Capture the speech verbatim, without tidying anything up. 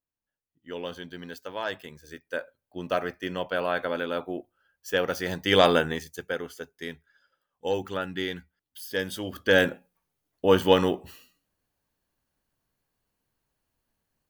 jolloin syntyi Minnesota Vikings. Ja sitten kun tarvittiin nopealla aikavälillä joku seura siihen tilalle, niin sitten se perustettiin Oaklandiin. Sen suhteen olisi voinut